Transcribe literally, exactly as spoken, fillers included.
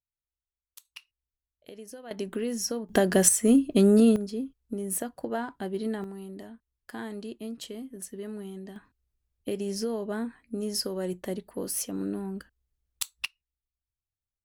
Erizooba degrees z'obutagasi enyingi niziza kuba abiri na mwenda kandi enkye zibe mwenda. Erizooba n'izooba ritarikwosya munonga.